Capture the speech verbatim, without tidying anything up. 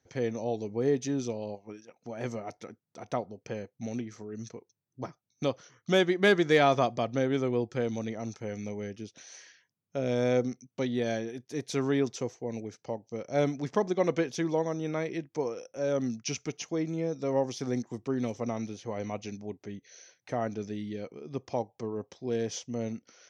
paying all the wages or whatever. I, I doubt they'll pay money for him, but well, no, maybe maybe they are that bad. Maybe they will pay money and pay him the wages. Um, but yeah, it, it's a real tough one with Pogba. Um, we've probably gone a bit too long on United, but um, just between you, they're obviously linked with Bruno Fernandes, who I imagine would be kind of the uh, the Pogba replacement.